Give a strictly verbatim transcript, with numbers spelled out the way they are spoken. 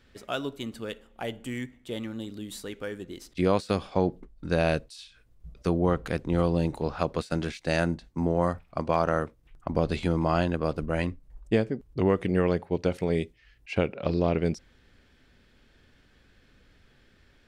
I looked into it. I do genuinely lose sleep over this. Do you also hope that the work at Neuralink will help us understand more about our about the human mind, about the brain? Yeah, I think the work at Neuralink will definitely shed a lot of insight.